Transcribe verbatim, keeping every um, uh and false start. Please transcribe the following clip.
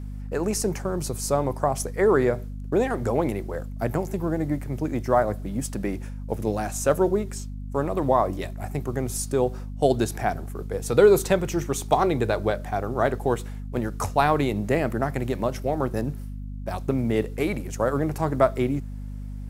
at least in terms of some across the area, really aren't going anywhere. I don't think we're going to get completely dry like we used to be over the last several weeks for another while yet. I think we're going to still hold this pattern for a bit. So there are those temperatures responding to that wet pattern, right? Of course, when you're cloudy and damp, you're not going to get much warmer than about the mid eighties, right? We're going to talk about eighty.